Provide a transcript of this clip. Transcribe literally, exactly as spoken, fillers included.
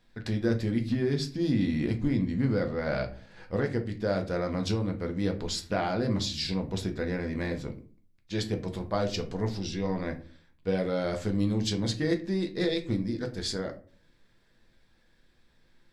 i dati richiesti e quindi vi verrà recapitata la magione per via postale, ma se ci sono poste italiane di mezzo, gesti apotropaici a profusione per femminucce e maschietti, e quindi la tessera